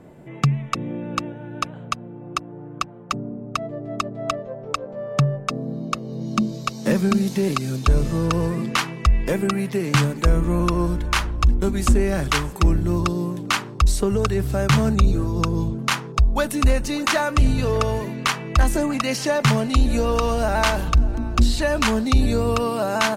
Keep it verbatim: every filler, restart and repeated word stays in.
Every day on the road, every day on the road. No be say I don't go low, solo they find money yo. Waiting they ginger me yo. That's how we they share money yo. Ah. Share money yo. Ah.